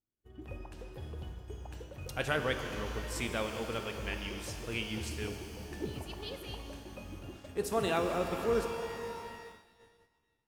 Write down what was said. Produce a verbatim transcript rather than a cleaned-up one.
I tried right-clicking real quick to see if that would open up like menus, like it used to. Easy peasy. It's funny, I, I, before this